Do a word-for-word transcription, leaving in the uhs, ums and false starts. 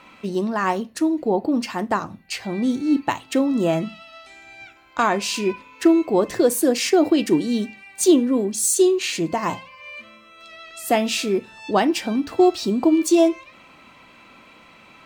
迎来中国共产党成立一百周年，二是中国特色社会主义进入新时代，三是完成脱贫攻坚，